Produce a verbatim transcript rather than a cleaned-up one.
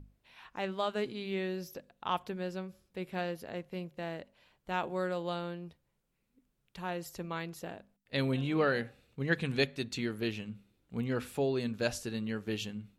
I love that you used optimism, because I think that that word alone ties to mindset. And when you are when you're convicted to your vision, when you're fully invested in your vision,